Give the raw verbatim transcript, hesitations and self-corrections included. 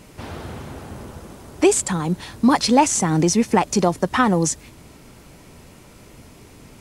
This time, much less sound is reflected off the panels,